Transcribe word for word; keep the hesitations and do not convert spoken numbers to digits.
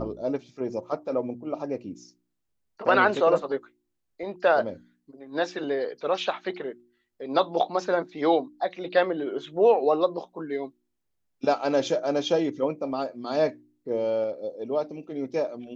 الالف فريزر حتى لو من كل حاجه كيس. طب انا عندي سؤال يا صديقي، انت تمام. من الناس اللي ترشح فكره ان اطبخ مثلا في يوم اكل كامل للاسبوع ولا اطبخ كل يوم؟ لا انا شا... انا شايف لو انت مع... معاك الوقت ممكن يتاح